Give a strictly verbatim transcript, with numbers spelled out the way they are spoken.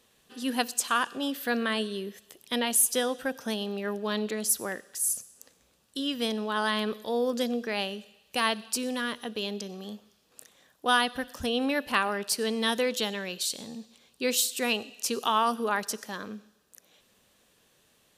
You have taught me from my youth, and I still proclaim your wondrous works. Even while I am old and gray, God, do not abandon me. While I proclaim your power to another generation, your strength to all who are to come.